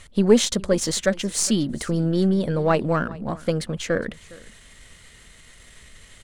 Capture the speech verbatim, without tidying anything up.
He wished to place a stretch of sea between Mimi and the White Worm while things matured.